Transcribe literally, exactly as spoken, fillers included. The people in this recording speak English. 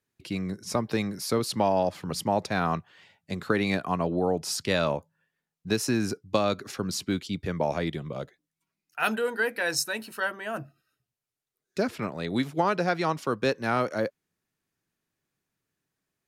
taking something so small from a small town and creating it on a world scale. This is Bug from Spooky Pinball. How you doing, Bug? I'm doing great, guys. Thank you for having me on. Definitely. We've wanted to have you on for a bit now. I,